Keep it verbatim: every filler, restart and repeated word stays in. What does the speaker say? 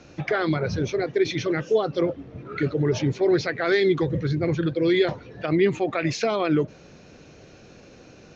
cámaras en zona tres y zona cuatro, que como los informes académicos que presentamos el otro día, también focalizaban lo